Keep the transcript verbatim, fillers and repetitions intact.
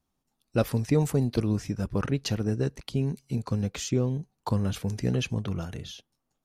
La función fue introducida por Richard Dedekind en conexión con las funciones modulares.